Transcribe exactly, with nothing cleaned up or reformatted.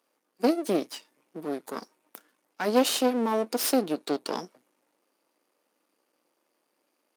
Ви йдіть, Вуйко, а я ще мало посидю туто.